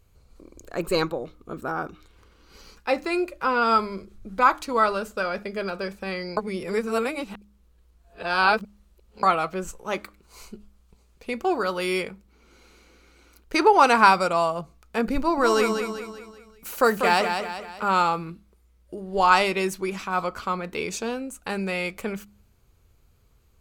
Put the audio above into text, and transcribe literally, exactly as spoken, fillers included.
example of that. I think, um, back to our list, though, I think another thing we uh, brought up is, like, people really, people want to have it all. And people really, really, really forget, forget um, why it is we have accommodations, and they can